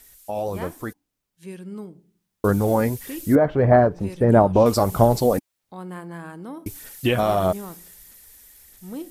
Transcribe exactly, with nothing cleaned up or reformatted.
all of the freak were annoying. You actually had some standout bugs on console. And yeah. Uh,